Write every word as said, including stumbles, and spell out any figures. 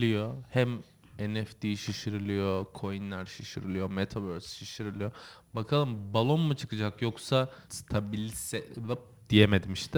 Hem N F T şişiriliyor, coinler şişiriliyor, metaverse şişiriliyor. Bakalım balon mu çıkacak yoksa stabilize diyemedim işte.